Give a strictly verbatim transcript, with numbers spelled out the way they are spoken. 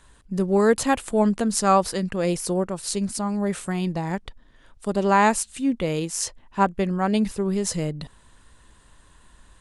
The words had formed themselves into a sort of sing-song refrain that, for the last few days, had been running through his head.